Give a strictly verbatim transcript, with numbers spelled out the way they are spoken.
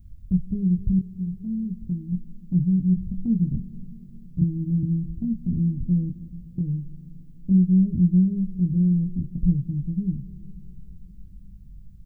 The fear was kept for a final time of that which preceded it, and our mind constantly employed fear to enjoy in various laborious occupations within.